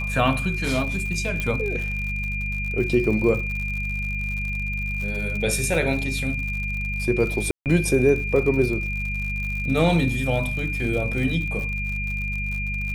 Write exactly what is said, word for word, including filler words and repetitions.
Faire un truc euh, un peu spécial, tu vois. Ok, comme quoi? euh, Bah c'est ça la grande question. C'est pas ton seul but, c'est d'être pas comme les autres. Non, mais de vivre un truc euh, un peu unique, quoi.